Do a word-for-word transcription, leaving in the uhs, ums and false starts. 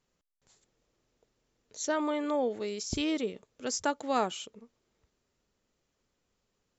самые новые серии простоквашино